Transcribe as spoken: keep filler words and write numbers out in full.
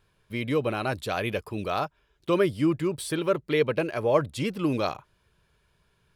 Video بنانا جاری رکھوں گا تو میں YouTube silver play button award جیت لوں گا۔